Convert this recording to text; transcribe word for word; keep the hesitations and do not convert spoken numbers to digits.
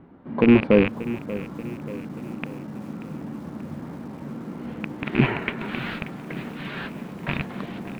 ¿Cómo soy? ¿Cómo soy? ¿Cómo soy?